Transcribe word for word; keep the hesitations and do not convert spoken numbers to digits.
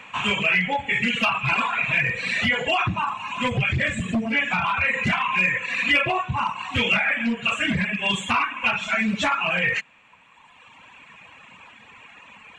जो गरीबों के दिल का फरार है, ये वो था जो वजह सुकूने करारे जा है, ये वो था जो गैर मुतसिम हिंदुस्तान का शहंशाह है।